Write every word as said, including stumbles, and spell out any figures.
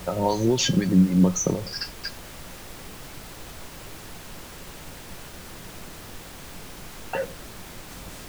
Ya ağzına sürmedim diyeyim baksana.